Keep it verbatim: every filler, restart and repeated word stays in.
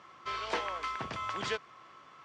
We just